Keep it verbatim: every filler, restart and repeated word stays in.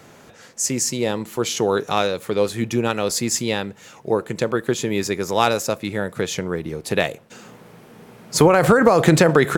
C C M for short. Uh, for those who do not know, C C M, or Contemporary Christian Music, is a lot of the stuff you hear on Christian radio today. So what I've heard about contemporary